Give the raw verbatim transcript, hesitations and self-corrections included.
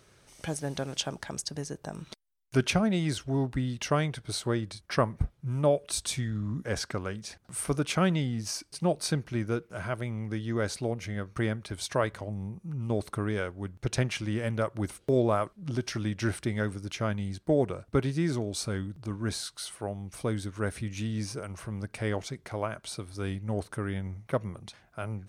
President Donald Trump comes to visit them. The Chinese will be trying to persuade Trump not to escalate. For the Chinese, it's not simply that having the U S launching a preemptive strike on North Korea would potentially end up with fallout literally drifting over the Chinese border, but it is also the risks from flows of refugees and from the chaotic collapse of the North Korean government. And